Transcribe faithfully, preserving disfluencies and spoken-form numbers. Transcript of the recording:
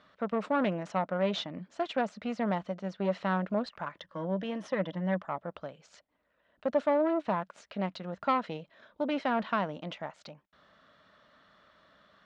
For performing this operation, such recipes or methods as we have found most practical will be inserted in their proper place. But the following facts connected with coffee will be found highly interesting.